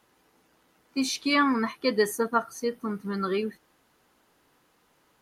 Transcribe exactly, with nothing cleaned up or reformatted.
ticki neḥka-d ass-a taqsiḍt n tmenɣiwt